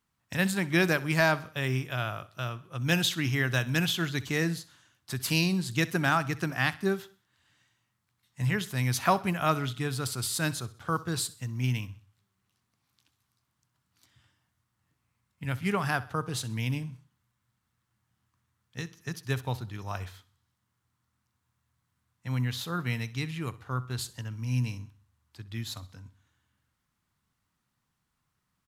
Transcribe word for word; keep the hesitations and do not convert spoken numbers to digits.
And isn't it good that we have a, uh, a ministry here that ministers to kids, to teens, get them out, get them active? And here's the thing, is helping others gives us a sense of purpose and meaning. You know, if you don't have purpose and meaning, it, it's difficult to do life. And when you're serving, it gives you a purpose and a meaning to do something.